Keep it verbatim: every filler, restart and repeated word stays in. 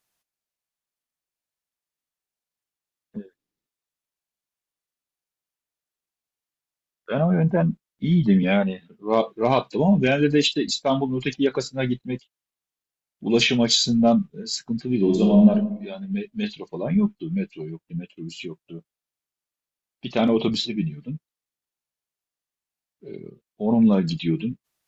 Evet. Ben o yönden iyiydim yani. Ra- rahattım ama genelde de işte İstanbul'un öteki yakasına gitmek ulaşım açısından e, sıkıntılıydı. O zamanlar yani me- metro falan yoktu. Metro yoktu, metrobüs yoktu. Bir tane otobüse biniyordun. E, Onunla gidiyordun.